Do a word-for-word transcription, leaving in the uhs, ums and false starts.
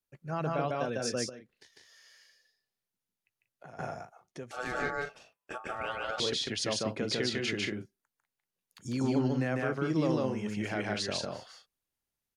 like not, not about, about that. that. It's, it's like, like uh, develop yourself, yourself because here's the truth. truth. You, you will never be lonely if you have yourself.